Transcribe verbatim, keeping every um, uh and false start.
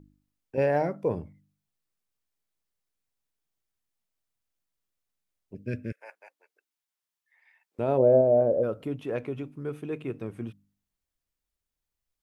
É, pô. Não, é, é, é o que eu, di- é que eu digo pro meu filho aqui. Eu tenho um filho